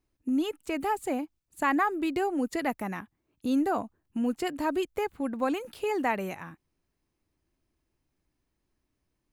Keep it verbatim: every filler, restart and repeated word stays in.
ᱱᱤᱛ ᱪᱮᱫᱟᱜ ᱥᱮ ᱥᱟᱱᱟᱢ ᱵᱤᱰᱟᱹᱣ ᱢᱩᱪᱟᱹᱫ ᱟᱠᱟᱱᱟ, ᱤᱧ ᱫᱚ ᱢᱩᱪᱟᱹᱫ ᱫᱷᱟᱹᱵᱤᱡ ᱛᱮ ᱯᱷᱩᱴᱵᱚᱞᱤᱧ ᱠᱷᱮᱞ ᱫᱟᱲᱮᱭᱟᱜᱼᱟ ᱾